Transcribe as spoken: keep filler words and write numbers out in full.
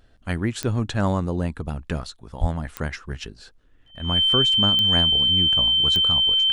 I reached the hotel on the lake about dusk with all my fresh riches, and my first mountain ramble in Utah was accomplished.